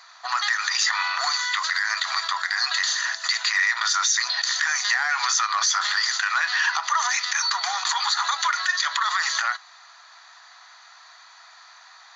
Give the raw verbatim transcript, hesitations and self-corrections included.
uma delícia muito grande, muito grande de queremos assim ganharmos a nossa vida, né? Aproveitando o mundo, vamos, o importante é aproveitar.